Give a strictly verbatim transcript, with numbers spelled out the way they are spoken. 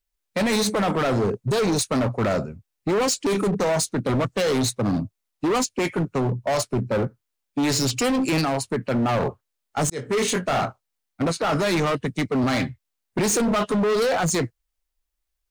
என்ன யூஸ் பண்ணக்கூடாது? They use பண்ணக்கூடாது. He was taken to hospital. மொட்டையா யூஸ் பண்ணணும். He was taken to hospital. He is still in hospital now. As a patient. Understand? That you have to keep in mind. Prison பார்க்கும்போது as a